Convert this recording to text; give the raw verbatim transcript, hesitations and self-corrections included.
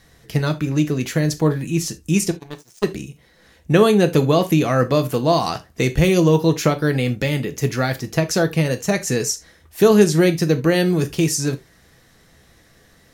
cannot be legally transported east, east of the Mississippi. Knowing that the wealthy are above the law, they pay a local trucker named Bandit to drive to Texarkana, Texas, fill his rig to the brim with cases of